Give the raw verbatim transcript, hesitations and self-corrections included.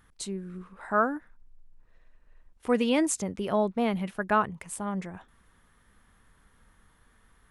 to her? For the instant, the old man had forgotten Cassandra.